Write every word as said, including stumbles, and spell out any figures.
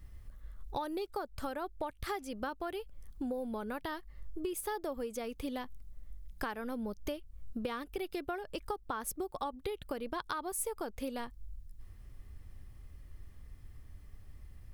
ଅନେକ ଥର ପଠାଯିବା ପରେ ମୋ ମନଟା ବିଷାଦ ହୋଇଯାଇଥିଲା, କାରଣ ମୋତେ ବ୍ୟାଙ୍କରେ କେବଳ ଏକ ପାସବୁକ୍ ଅପଡେଟ୍ କରିବା ଆବଶ୍ୟକ ଥିଲା।